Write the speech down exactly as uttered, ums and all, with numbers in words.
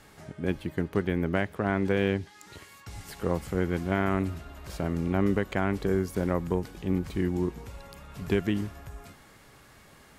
that you can put in the background there. Scroll further down, some number counters that are built into Divi.